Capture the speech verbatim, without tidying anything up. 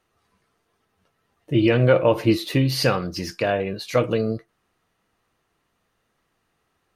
The younger of his two sons is gay and struggling.